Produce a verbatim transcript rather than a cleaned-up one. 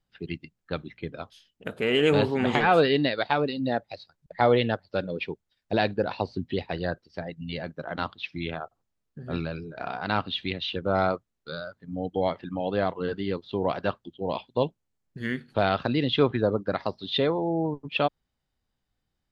في ريدت قبل كذا. اوكي، ليه هو بس هو موجود؟ بحاول اني بحاول اني ابحث بحاول اني ابحث عنه واشوف هل اقدر احصل فيه حاجات تساعدني اقدر اناقش فيها مهم. ال- ال- اناقش فيها الشباب آه، في الموضوع في المواضيع الرياضيه بصوره ادق وصوره افضل. مهم. فخلينا نشوف اذا بقدر احصل شيء وان شاء